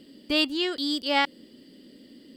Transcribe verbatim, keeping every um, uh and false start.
Did you eat yet?